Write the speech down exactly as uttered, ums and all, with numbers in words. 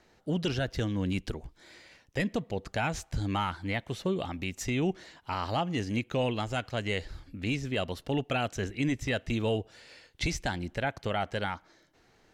udržateľnú Nitru. Tento podcast má nejakú svoju ambíciu a hlavne vznikol na základe výzvy alebo spolupráce s iniciatívou Čistá Nitra, ktorá teda